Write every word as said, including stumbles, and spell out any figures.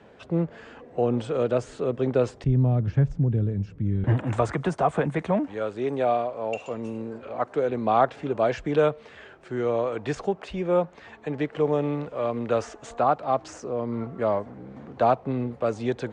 Und äh, das äh, bringt das Thema Geschäftsmodelle ins Spiel. Und was gibt es da für Entwicklungen? Wir sehen ja auch in, aktuell im Markt viele Beispiele für disruptive Entwicklungen, ähm, dass Start-ups ähm, ja, datenbasierte